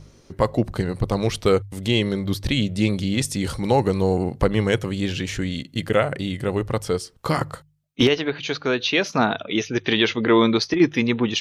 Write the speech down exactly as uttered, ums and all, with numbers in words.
покупками, потому что в гейм-индустрии деньги есть, и их много, но помимо этого есть же еще и игра, и игровой процесс. Как? Я тебе хочу сказать честно, если ты перейдешь в игровую индустрию, ты не будешь